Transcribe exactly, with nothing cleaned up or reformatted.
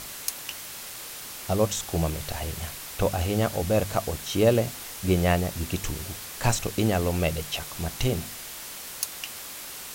Alot skuma mit ahinya, to ahinya ober ka ochiele gi nyanya gi kitungu, kasto inyalo mede chak matin.